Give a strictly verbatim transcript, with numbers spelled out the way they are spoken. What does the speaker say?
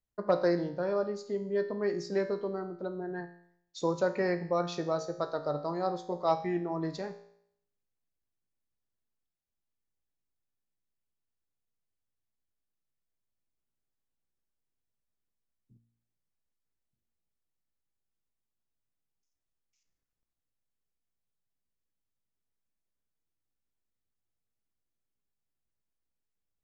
तो पता ही नहीं था ये वाली स्कीम भी है, तो मैं इसलिए तो तुम्हें मतलब मैंने सोचा कि एक बार शिवा से पता करता हूँ यार, उसको काफी नॉलेज है।